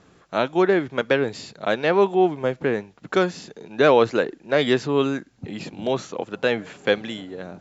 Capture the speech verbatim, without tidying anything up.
I go there with my parents. I never go with my friend because that was like nine years old is most of the time with family ya